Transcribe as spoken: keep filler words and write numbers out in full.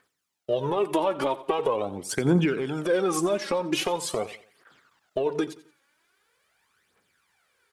Onlar daha gaddar davranıyor. Senin diyor elinde en azından şu an bir şans var. Oradaki